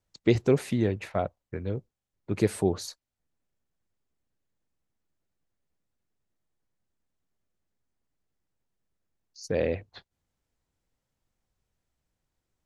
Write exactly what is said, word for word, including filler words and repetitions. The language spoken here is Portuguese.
Hipertrofia, de fato, entendeu? Do que força. Certo.